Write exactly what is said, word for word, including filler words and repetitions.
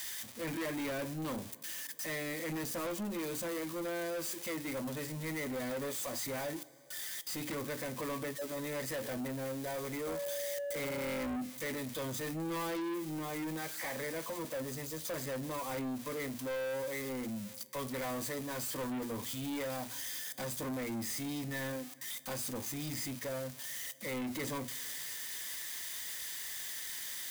En realidad no. Eh, en Estados Unidos hay algunas que digamos es ingeniería aeroespacial. Sí, creo que acá en Colombia la universidad también la abrió, eh, pero entonces no hay no hay una carrera como tal de ciencia espacial, no, hay por ejemplo eh, posgrados en astrobiología, astromedicina, astrofísica, eh, que son